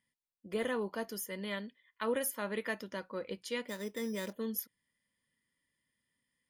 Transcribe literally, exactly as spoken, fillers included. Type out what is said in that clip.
Gerra bukatu zenean, aurrez fabrikatutako etxeak egiten jardun zuen.